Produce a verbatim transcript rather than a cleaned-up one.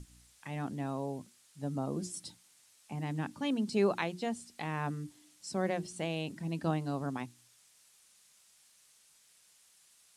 I don't know the most, and I'm not claiming to. I just am sort of saying, kind of going over my